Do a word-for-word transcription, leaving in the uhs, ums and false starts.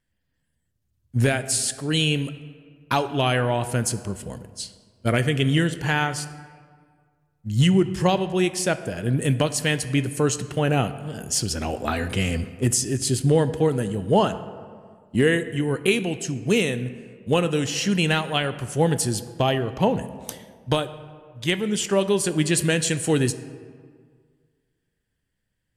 that scream outlier offensive performance. But I think in years past, you would probably accept that. And, and Bucs fans would be the first to point out, oh, this was an outlier game. It's it's just more important that you won. You're, you were able to win one of those shooting outlier performances by your opponent. But given the struggles that we just mentioned for this